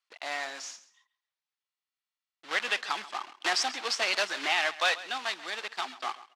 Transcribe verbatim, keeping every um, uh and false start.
as where did it come from? Now, some people say it doesn't matter, but no, like, where did it come from?